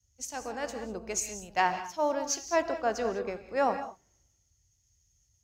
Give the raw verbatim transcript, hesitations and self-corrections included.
비슷하거나 조금 높겠습니다. 서울은 십팔 도까지 오르겠고요.